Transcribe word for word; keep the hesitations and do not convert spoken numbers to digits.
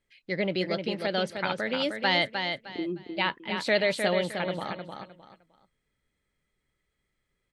you're going to be looking for those properties, but, but, but yeah, I'm sure they're so incredible.